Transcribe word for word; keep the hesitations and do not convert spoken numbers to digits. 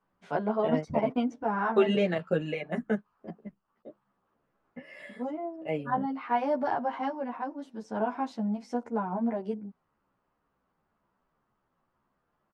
فاللي هو مش آآ هينفع أعمل كُلّنا، كُلّنا. أيوه. وعلى الحياة بقى باحاول أحوّش بصراحة عشان نِفْسي أطلع عُمرة جدًا.